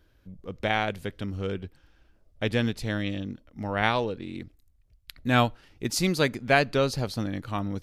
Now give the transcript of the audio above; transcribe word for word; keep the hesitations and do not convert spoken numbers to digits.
a bad victimhood, identitarian morality. Now, it seems like that does have something in common with